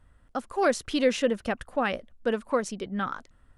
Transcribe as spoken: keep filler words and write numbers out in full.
Of course, Peter should have kept quiet, but of course he did not.